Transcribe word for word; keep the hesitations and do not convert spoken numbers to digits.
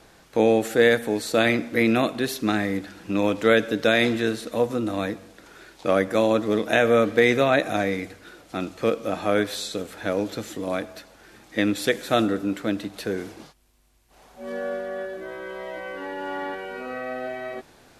Poor fearful saint, be not dismayed, nor dread the dangers of the night. Thy God will ever be thy aid, and put the hosts of hell to flight. Hymn six hundred twenty-two.